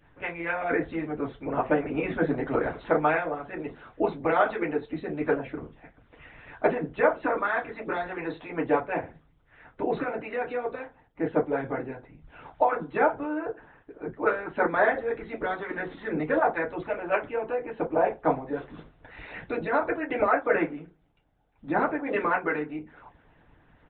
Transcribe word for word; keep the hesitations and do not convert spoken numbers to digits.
कहेंगे यार इस चीज में तो मुनाफा ही नहीं है, इसमें से निकलो यार, सरमाया वहां से उस ब्रांच ऑफ इंडस्ट्री से निकलना शुरू हो जाएगा। अच्छा, जब सरमाया किसी ब्रांच ऑफ इंडस्ट्री में जाता है तो उसका नतीजा क्या होता है कि सप्लाई बढ़ जाती है, और जब सरमाया जो है किसी ब्रांच ऑफ इंडस्ट्री से निकल आता है तो उसका रिजल्ट क्या होता है कि सप्लाई कम हो जाती है। तो जहां पे भी डिमांड बढ़ेगी, जहां पे भी डिमांड बढ़ेगी